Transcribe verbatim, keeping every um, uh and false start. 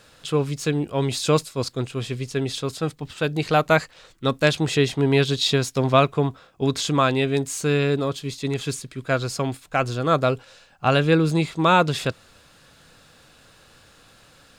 Szło wice, o mistrzostwo, skończyło się wicemistrzostwem w poprzednich latach. No też musieliśmy mierzyć się z tą walką o utrzymanie, więc no oczywiście nie wszyscy piłkarze są w kadrze nadal, ale wielu z nich ma doświadczenie.